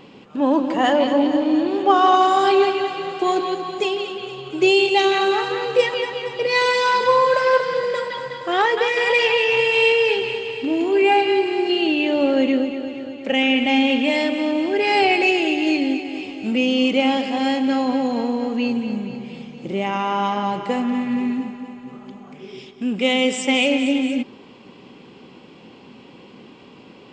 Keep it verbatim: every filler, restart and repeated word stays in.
മുഖവും വായും പൊത്തി ദിനാന്ത്യം രാവുണർന്നു അകലെ മുഴങ്ങിയൊരു പ്രണയമുരളിയിൽ വിരഹനോവിൻ രാഗം ഗസലിൻ